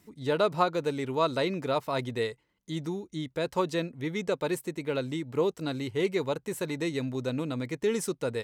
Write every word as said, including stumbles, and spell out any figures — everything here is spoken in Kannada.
ಎಡಭಾಗದಲ್ಲಿರುವ ಲೈನ್ ಗ್ರಾಫ್ ಆಗಿದೆ, ಇದು ಈ ಪೆಥೊಜೆನ್ ವಿವಿಧ ಪರಿಸ್ಥಿತಿಗಳಲ್ಲಿ ಬ್ರೋತ್ ನಲ್ಲಿ ಹೇಗೆ ವರ್ತಿಸಲಿದೆ ಎಂಬುದನ್ನು ನಮಗೆ ತಿಳಿಸುತ್ತದೆ.